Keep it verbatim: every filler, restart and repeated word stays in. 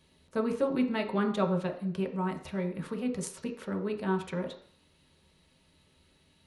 So we thought we'd make one job of it and get right through if we had to sleep for a week after it.